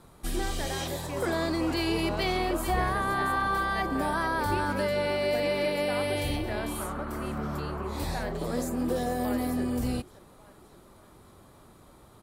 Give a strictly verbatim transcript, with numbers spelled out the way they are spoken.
Poison burning